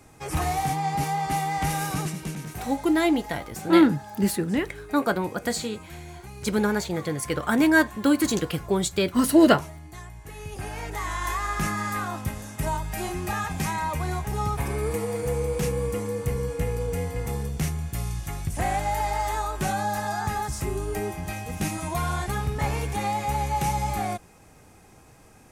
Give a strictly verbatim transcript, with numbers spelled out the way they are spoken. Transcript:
遠くないみたいですね、うん、ですよね。なんかでも私自分の話になっちゃうんですけど、姉がドイツ人と結婚して、あ、そうだ、